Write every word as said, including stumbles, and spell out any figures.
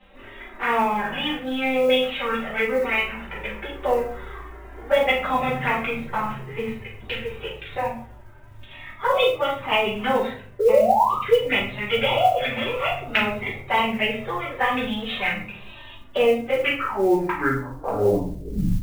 Uh, these new lectures represent the people with the common practice of this deficit. So, how it was diagnosed and treatment? So today, the diagnosis done by stool examination is difficult.